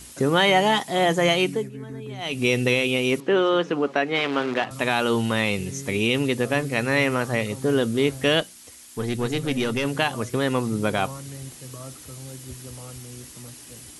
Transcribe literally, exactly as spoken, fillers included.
Cuma ya Kak, eh, saya itu gimana ya, genrenya itu sebutannya emang nggak terlalu mainstream gitu kan, karena emang saya itu lebih ke musik-musik video game Kak, meskipun emang beberapa